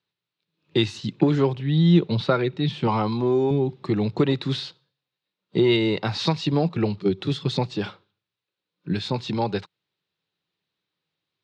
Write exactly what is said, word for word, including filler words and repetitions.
Et si aujourd'hui on s'arrêtait sur un mot que l'on connaît tous et un sentiment que l'on peut tous ressentir, le sentiment d'être